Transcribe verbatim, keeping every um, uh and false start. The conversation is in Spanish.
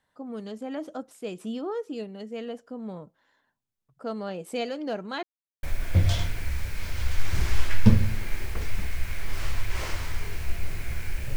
como unos celos obsesivos y unos celos como, como de celos normal.